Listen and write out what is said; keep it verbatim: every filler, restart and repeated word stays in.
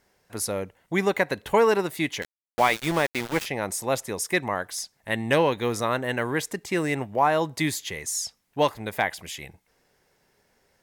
episode, we look at the toilet of the future, why you might be wishing on celestial skid marks, and Noah goes on an Aristotelian wild deuce chase. Welcome to Fax Machine.